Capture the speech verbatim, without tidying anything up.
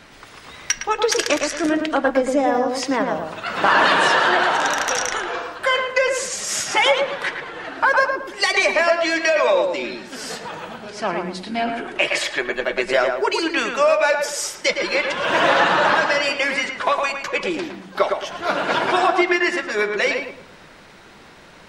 What does the excrement of a gazelle smell of? Goodness sake! How the bloody hell do you know all these? Sorry, Mister Meldrew. Excrement of a gazelle. What do you do? Go about sniffing it? How many noses Conway Twitty got? Forty minutes if they were playing.